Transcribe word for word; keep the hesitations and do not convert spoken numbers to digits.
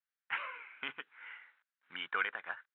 見とれたか？